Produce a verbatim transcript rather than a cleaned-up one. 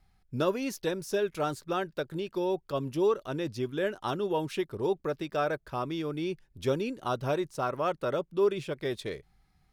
નવી stem cell transplant તકનીકો કમજોર અને જીવલેણ આનુવંશિક રોગપ્રતિકારક ખામીઓની જનીન આધારિત સારવાર તરફ દોરી શકે છે.